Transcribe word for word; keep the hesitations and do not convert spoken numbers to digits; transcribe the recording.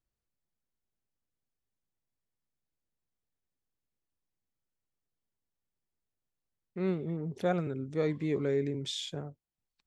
امم فعلا الفي اي بي قليلين، مش